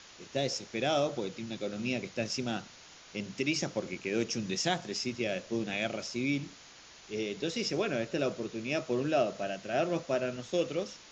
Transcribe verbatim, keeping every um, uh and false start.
está desesperado porque tiene una economía que está encima en trizas porque quedó hecho un desastre Siria después de una guerra civil. Eh, entonces dice, bueno, esta es la oportunidad por un lado para traerlos para nosotros